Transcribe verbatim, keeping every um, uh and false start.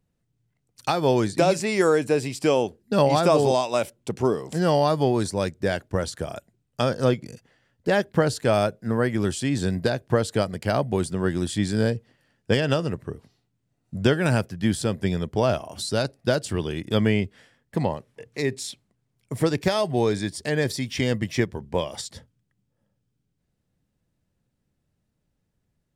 I've always does he, he or does he still? No, he still I've has always, a lot left to prove. No, I've always liked Dak Prescott. I, like Dak Prescott in the regular season. Dak Prescott and the Cowboys in the regular season. They they got nothing to prove. They're going to have to do something in the playoffs. That that's really. I mean, come on. It's for the Cowboys. It's N F C Championship or bust.